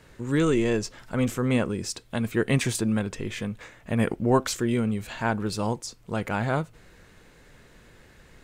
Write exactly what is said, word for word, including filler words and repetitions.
Really is. I mean, for me at least. And if you're interested in meditation and it works for you and you've had results like I have,